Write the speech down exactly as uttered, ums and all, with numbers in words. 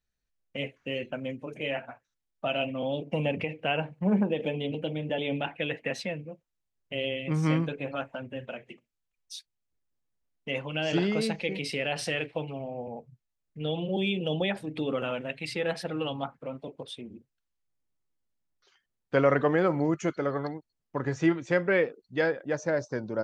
Este, también porque ajá, para no tener que estar dependiendo también de alguien más que lo esté haciendo, eh, Ujú. siento que es bastante práctico. Es una de las Sí, cosas que sí. quisiera hacer como no muy, no muy a futuro, la verdad quisiera hacerlo lo más pronto posible. Te lo recomiendo mucho, te lo recomiendo, porque sí, siempre, ya, ya sea este, durante